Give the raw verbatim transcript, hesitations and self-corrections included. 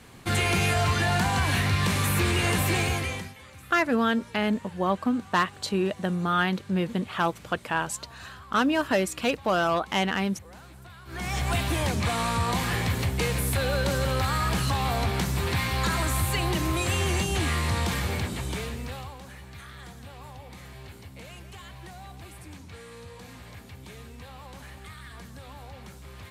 Hi everyone, and welcome back to the Mind Movement Health Podcast. I'm your host, Kate Boyle, and I am